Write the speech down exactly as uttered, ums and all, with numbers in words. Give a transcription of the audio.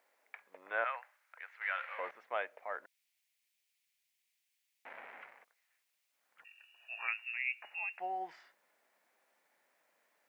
No. I guess we got it. Oh, is this my partner? Bulls.